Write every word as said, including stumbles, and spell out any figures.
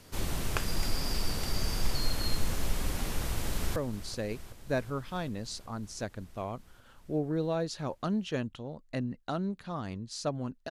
For her own sake, that Her Highness, on second thought, will realize how ungentle and unkind someone else